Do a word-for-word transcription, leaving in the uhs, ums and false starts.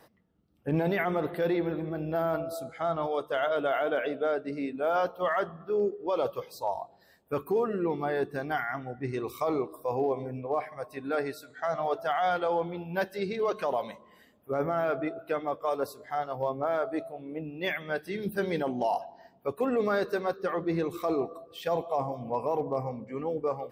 إن نعم الكريم المنان سبحانه وتعالى على عباده لا تعد ولا تحصى، فكل ما يتنعم به الخلق فهو من رحمة الله سبحانه وتعالى ومنته وكرمه، فما كما قال سبحانه وما بكم من نعمة فمن الله. فكل ما يتمتع به الخلق شرقهم وغربهم جنوبهم